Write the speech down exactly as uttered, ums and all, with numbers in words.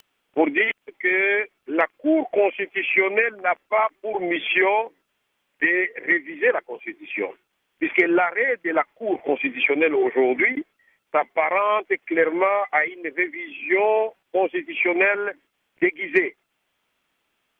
pour dire que la Cour constitutionnelle n'a pas pour mission de réviser la Constitution, puisque l'arrêt de la Cour constitutionnelle aujourd'hui s'apparente clairement à une révision constitutionnelle déguisée.